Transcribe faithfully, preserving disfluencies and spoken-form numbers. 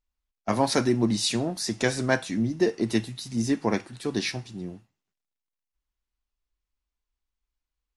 Avant sa démolition, ces casemates humides étaient utilisées pour la culture des champignons.